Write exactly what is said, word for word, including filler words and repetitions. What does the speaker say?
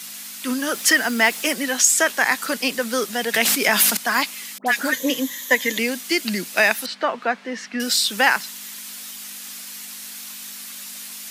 Du er nødt til at mærke ind i dig selv. Der er kun en, der ved, hvad det rigtige er for dig. Der er kun en, der kan leve dit liv. Og jeg forstår godt, det er skide svært.